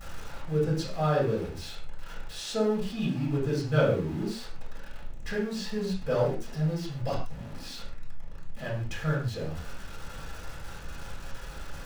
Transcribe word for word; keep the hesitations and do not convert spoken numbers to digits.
with its eyelids. So he, with his nose, trims his belt and his buttons, and turns out.